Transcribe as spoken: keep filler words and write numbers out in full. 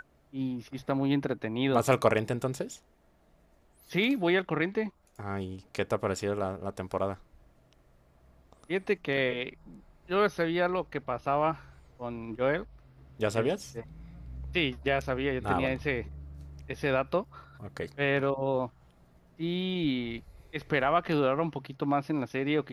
Y sí está muy entretenido. ¿Vas al corriente entonces? Sí, voy al corriente. Ay, ¿qué te ha parecido la, la temporada? Fíjate que yo sabía lo que pasaba con Joel. ¿Ya sabías? Este, sí, ya sabía, yo ah, tenía bueno. ese, ese dato. Okay. Pero sí esperaba que durara un poquito más en la serie o que